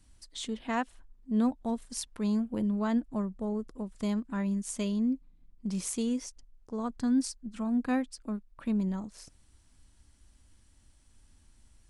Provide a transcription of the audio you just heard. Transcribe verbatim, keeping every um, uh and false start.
should have no offspring when one or both of them are insane, diseased, gluttons, drunkards, or criminals.